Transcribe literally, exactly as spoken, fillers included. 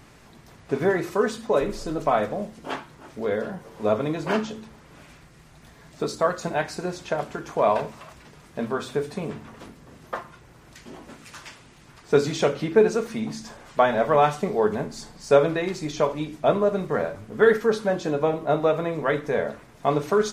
the very first place in the Bible where leavening is mentioned. So it starts in Exodus chapter twelve and verse fifteen. It says, "Ye shall keep it as a feast by an everlasting ordinance. Seven days ye shall eat unleavened bread." The very first mention of un- unleavening right there. On the first